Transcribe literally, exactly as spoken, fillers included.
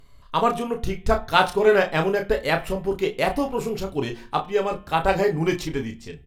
আমার জন্য ঠিকঠাক কাজ করে না এমন একটা অ্যাপ সম্পর্কে এত প্রশংসা করে আপনি আমার কাটা ঘায়ে নুনের ছিটে দিচ্ছেন।